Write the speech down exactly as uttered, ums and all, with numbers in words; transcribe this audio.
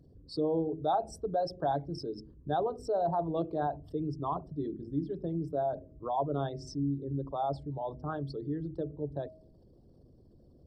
So that's the best practices. Now let's uh, have a look at things not to do, because these are things that Rob and I see in the classroom all the time. So here's a typical tech.